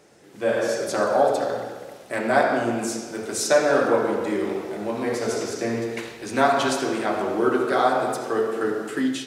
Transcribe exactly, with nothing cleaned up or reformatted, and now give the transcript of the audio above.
this. It's our altar. And that means that the center of what we do and what makes us distinct is not just that we have the Word of God that's pro pro preached